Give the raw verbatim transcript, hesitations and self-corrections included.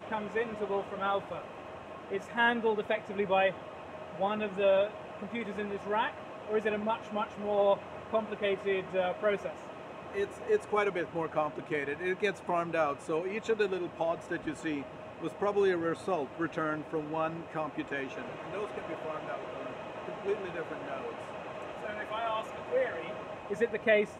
comes into Wolfram Alpha. It's handled effectively by one of the computers in this rack, or is it a much, much more complicated uh, process? It's, it's quite a bit more complicated. It gets farmed out. So each of the little pods that you see was probably a result returned from one computation. And those can be farmed out on completely different nodes. So if I ask a query, is it the case